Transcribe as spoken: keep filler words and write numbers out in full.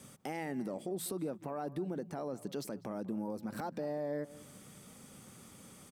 And the whole sugya of Paraduma to tell us that just like Paraduma was mechaper,